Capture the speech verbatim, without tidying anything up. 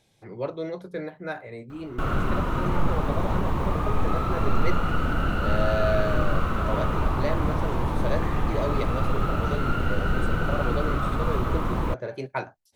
وبرضه نقطة إن إحنا يعني دي مشكلة في الفيلم إحنا نتغاضى عنها في نقطة إن إحنا بنمِد آآ أوقات الأفلام مثلًا والمسلسلات كتير أوي، يعني مثلًا في رمضان الموسم بتاع رمضان المسلسلات اللي بيكون فيه بتبقى تلاتين حلقة.